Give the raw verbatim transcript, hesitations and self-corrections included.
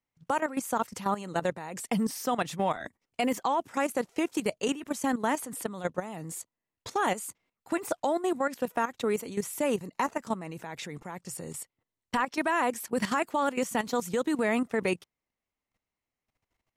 buttery soft Italian leather bags, and so much more. And is all priced at fifty to eighty percent less than similar brands. Plus, Quince only works with factories that use safe and ethical manufacturing practices. Pack your bags with high-quality essentials you'll be wearing for vacation.